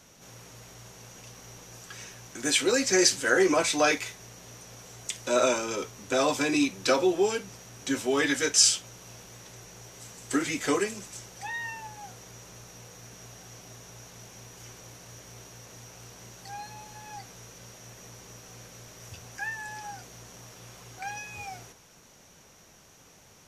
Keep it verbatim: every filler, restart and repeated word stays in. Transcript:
This really tastes very much like uh, Balvenie Doublewood, devoid of its fruity coating.